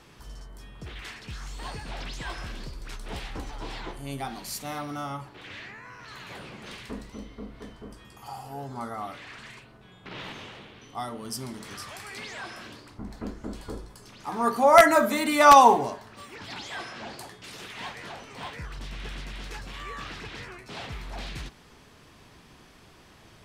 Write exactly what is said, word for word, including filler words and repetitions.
He ain't got no stamina. Oh my god. Alright, well, he's gonna get this. I'm recording a video!